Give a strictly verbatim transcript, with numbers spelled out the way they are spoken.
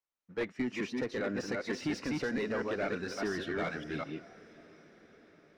Big futures ticket on the Sixers. He's concerned they don't get out of this series without Embiid.